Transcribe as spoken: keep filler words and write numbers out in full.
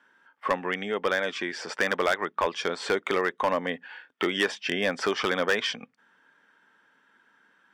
From renewable energy, sustainable agriculture, circular economy to E S G and social innovation.